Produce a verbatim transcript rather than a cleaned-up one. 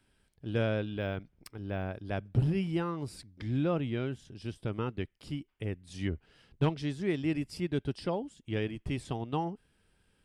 le, le, la, la brillance glorieuse, justement, de qui est Dieu. Donc, Jésus est l'héritier de toutes choses. Il a hérité son nom,